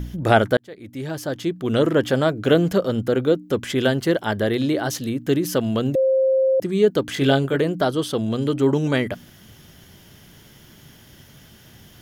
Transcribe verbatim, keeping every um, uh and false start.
भारताच्या इतिहासाची पुनर्रचना ग्रंथ अंतर्गत तपशीलांचेर आदारिल्ली आसली तरी संबंदीत पुरातत्वीय तपशीलांकडेन ताचो संबंद जोडूंक मेळटा.